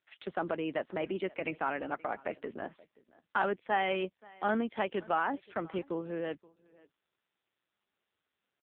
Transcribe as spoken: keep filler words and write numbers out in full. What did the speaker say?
to somebody that's maybe just getting started in a product-based business? I would say only take advice from people who have